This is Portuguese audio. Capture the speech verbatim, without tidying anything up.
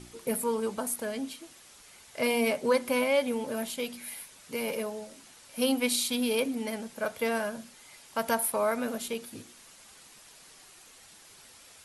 evoluiu bastante. É, o Ethereum, eu achei que é, eu reinvesti ele, né, na própria plataforma, eu achei que